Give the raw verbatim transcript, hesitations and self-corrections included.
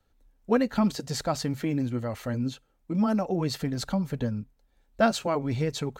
When it comes to discussing feelings with our friends, we might not always feel as confident. That's why we're here to